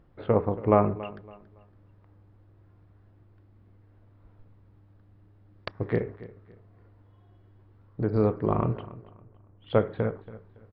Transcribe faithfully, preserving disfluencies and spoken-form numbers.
of a plant. Okay, this is a plant structure.